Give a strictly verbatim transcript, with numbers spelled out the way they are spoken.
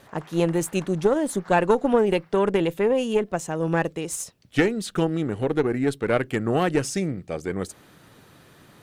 a quien destituyó de su cargo como director del F B I el pasado martes. James Comey mejor debería esperar que no haya cintas de nuestra